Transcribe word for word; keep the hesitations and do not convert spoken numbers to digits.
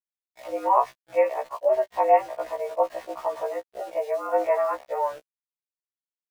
Asimov gilt als großes Talent unter den russischen Komponisten der jüngeren Generation.